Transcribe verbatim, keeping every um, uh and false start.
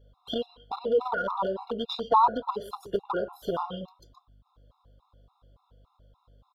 che è diventata l'utilità di queste speculazioni.